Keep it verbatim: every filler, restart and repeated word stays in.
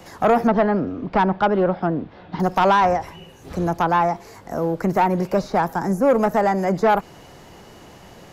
اروح مثلا كانوا قبل يروحون احنا طلايع، كنا طلايع وكنت انا بالكشافه نزور مثلا الجرح